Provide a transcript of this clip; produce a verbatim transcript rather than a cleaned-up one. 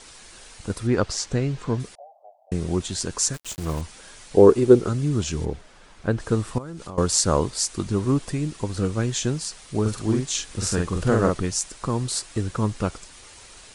that we abstain from anything which is exceptional or even unusual, and confine ourselves to the routine observations with which the psychotherapist comes in contact.